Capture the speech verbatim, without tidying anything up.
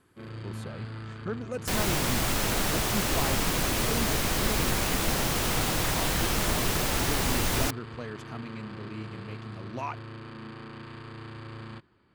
we'll say. Or let's not even do let's do five younger players coming into the league and making a lot